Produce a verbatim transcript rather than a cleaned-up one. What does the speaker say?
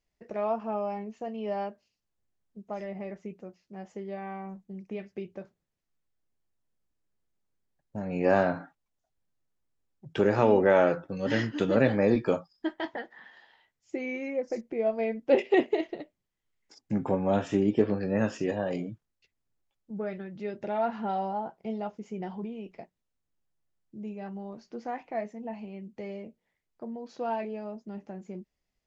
Trabajaba en sanidad para ejércitos hace ya un tiempito. Sanidad. Tú eres Sí, abogada, tú no eres, tú no eres médico. sí, efectivamente. ¿Cómo así? ¿Qué funciones hacías ahí? Bueno, yo trabajaba en la oficina jurídica. Digamos, tú sabes que a veces la gente como usuarios no están siempre